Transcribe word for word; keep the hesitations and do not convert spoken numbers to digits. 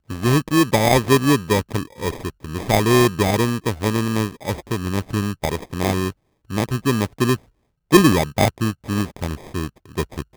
زهكي دواجري داخل أسد مثالي بيارن كهونن مز أستمنسين بارستمال نتيجة مختلف كل يباكي كيز تنسيق جتت